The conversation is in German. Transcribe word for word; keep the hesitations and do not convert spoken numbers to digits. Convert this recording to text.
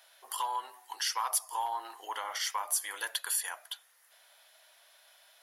braun und schwarzbraun oder schwarz-violett gefärbt.